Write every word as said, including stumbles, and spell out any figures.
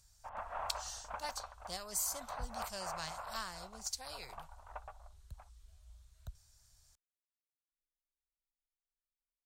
But that was simply because my eye was tired.